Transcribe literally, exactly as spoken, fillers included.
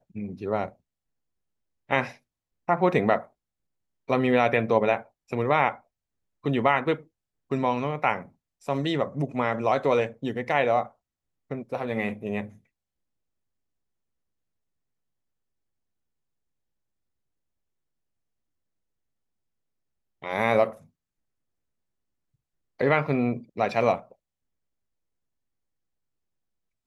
อืมคิดว่าอ่ะถ้าพูดถึงแบบเรามีเวลาเตรียมตัวไปแล้วสมมุติว่าคุณอยู่บ้านปุ๊บคุณมองนอกหน้าต่างซอมบี้แบบบุกมาเป็นร้อยตัวเลยอยู่ใกล้ๆแล้วอะคุณจะทำยังไงอย่างเงี้ยอ่าแล้วไอ้บ้านคุณหลายชั้นเหรอ